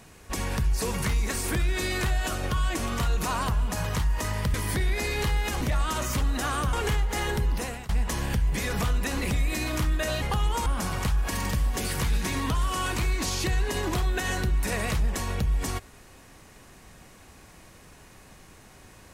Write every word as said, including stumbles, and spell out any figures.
So wie es früher einmal war, Gefühle ja so nah ohne Ende. Wir waren den Himmel oh. Ich will die magischen Momente.